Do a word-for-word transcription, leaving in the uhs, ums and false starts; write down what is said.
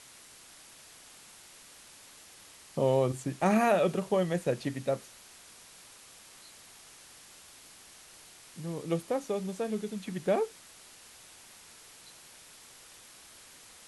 Oh, sí. Ah, otro juego de mesa, Chippy Taps. No, los tazos, ¿no sabes lo que es un Chippy Tap?